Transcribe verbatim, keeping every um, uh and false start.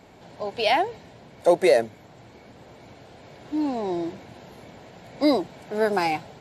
O P M? O P M. Hmm. Mm, River Maya.